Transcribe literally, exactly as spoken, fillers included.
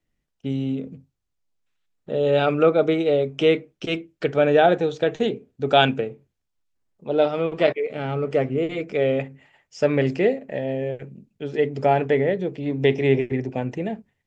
कि ए, हम लोग अभी ए, केक केक कटवाने जा रहे थे उसका, ठीक, दुकान पे। मतलब हम लोग क्या किए हम लोग क्या किए एक ए, सब मिलके ए, उस एक दुकान पे गए जो कि बेकरी वेकरी की दुकान थी ना।